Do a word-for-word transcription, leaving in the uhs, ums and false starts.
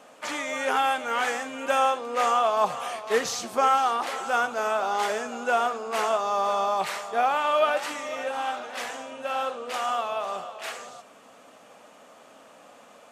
جيها عند الله اشفع لنا عند الله يا وجيها